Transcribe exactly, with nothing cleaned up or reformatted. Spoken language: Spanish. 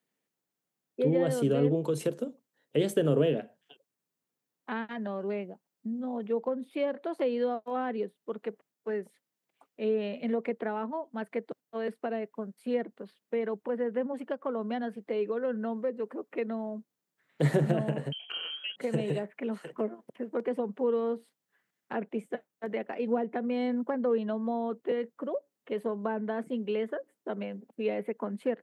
¿Y ella ¿Tú de has ido a dónde es? algún concierto? Ella es de Noruega. Ah, Noruega. No, yo conciertos he ido a varios, porque pues eh, en lo que trabajo, más que todo es para de conciertos, pero pues es de música colombiana. Si te digo los nombres, yo creo que no, no, que me digas que los conoces, porque son puros artistas de acá. Igual también cuando vino Motley Crue, que son bandas inglesas, también fui a ese concierto.